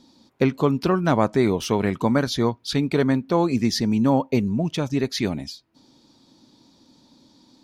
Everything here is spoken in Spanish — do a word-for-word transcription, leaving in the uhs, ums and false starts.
El control nabateo sobre el comercio se incrementó y diseminó en muchas direcciones.